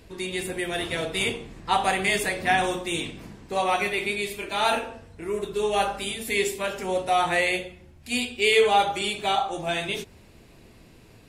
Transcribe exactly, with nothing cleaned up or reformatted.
होती है, ये सभी हमारी क्या होती है, अपरिमेय संख्याएं होती हैं। तो अब आगे देखेंगे इस प्रकार रूट दो व तीन से स्पष्ट होता है कि ए व बी का उभयनिष्ठ